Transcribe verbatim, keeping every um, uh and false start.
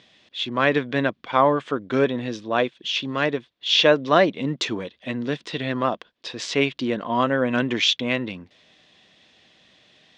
She might have been a power for good in his life. She might have shed light into it and lifted him up to safety and honor and understanding.